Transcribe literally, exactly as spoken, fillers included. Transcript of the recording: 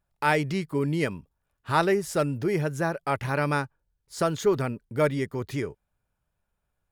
आइडीको नियम हालै सन् दुई हजार अठारमा संशोधन गरिएको थियो।